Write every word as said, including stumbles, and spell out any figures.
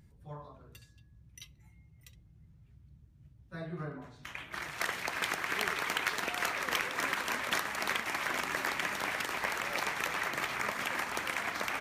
for others. Thank you very much.